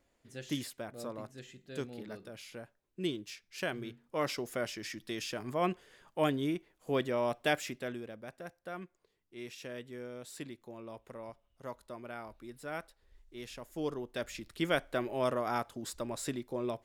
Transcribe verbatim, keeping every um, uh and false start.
tíz perc alatt tökéletesre. Nincs, semmi. Mm. Alsó-felső sütésem van. Annyi, hogy a tepsit előre betettem, és egy uh, szilikonlapra raktam rá a pizzát, és a forró tepsit kivettem, arra áthúztam a szilikonlap